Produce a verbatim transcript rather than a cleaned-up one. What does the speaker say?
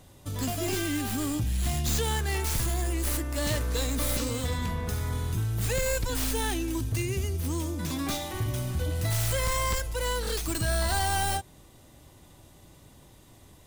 Que vivo, já nem sei sequer quem sou. Vivo sem motivo, sempre a recordar.